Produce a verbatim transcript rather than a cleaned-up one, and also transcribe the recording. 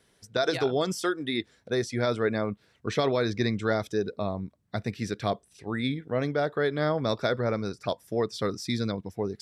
That is yeah. the one certainty that A S U has right now. Rachaad White is getting drafted. Um, I think he's a top three running back right now. Mel Kiper had him as top four at the start of the season. That was before the